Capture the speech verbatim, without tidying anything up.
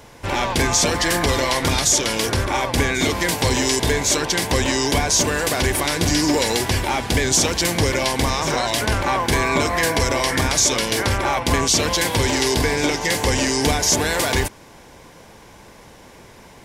I've been searching with all my soul. I've been looking for you, been searching for you. I swear I'll find you, oh. I've been searching with all my heart. I've been looking with all my soul. I've been searching for you, been looking for you. I swear I'll